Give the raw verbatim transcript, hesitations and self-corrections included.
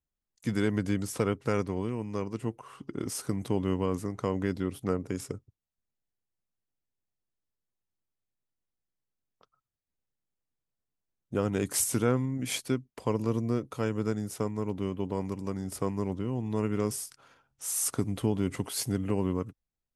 Gidiremediğimiz talepler de oluyor. Onlar da çok e, sıkıntı oluyor, bazen kavga ediyoruz neredeyse. Yani ekstrem işte paralarını kaybeden insanlar oluyor, dolandırılan insanlar oluyor. Onlara biraz sıkıntı oluyor, çok sinirli oluyorlar.